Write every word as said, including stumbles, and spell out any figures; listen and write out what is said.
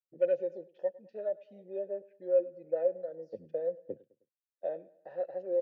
wenn das jetzt so Trockentherapie wäre für die Leiden eines Fans, ähm, ha hast du